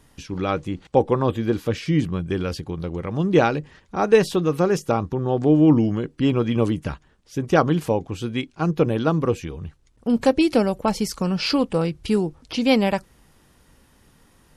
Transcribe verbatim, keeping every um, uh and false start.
su lati poco noti del fascismo e della Seconda Guerra Mondiale, ha adesso dato alle stampe un nuovo volume pieno di novità. Sentiamo il focus di Antonella Ambrosioni. Un capitolo quasi sconosciuto ai più ci viene raccontato